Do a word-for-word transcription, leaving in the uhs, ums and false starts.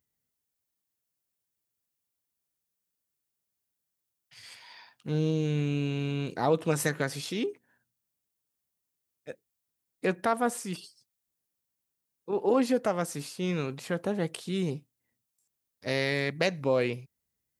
Hum, a última série que eu assisti, eu tava assistindo. Hoje eu tava assistindo, deixa eu até ver aqui. É Bad Boy.